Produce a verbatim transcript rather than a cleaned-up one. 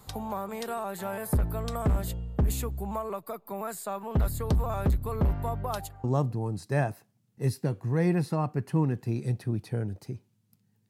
Uma miragem, é sacanagem. Mexeu com uma louca com essa bunda selvagem. Colou pra bate. Loved one's death is the greatest opportunity into eternity.